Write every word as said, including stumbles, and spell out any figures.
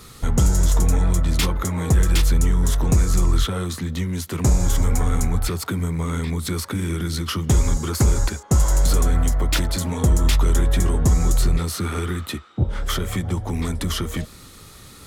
Блузку, молоді з бабками, дядя, це ньюску. Не залишаю слідів, містер Мус. Ми маємо цацки, ми маємо зв'язки. Ризик, що вдягнуть браслети. Зелені в пакеті, з малою в кареті. Робимо це на сигареті. В шафі документи, в шафі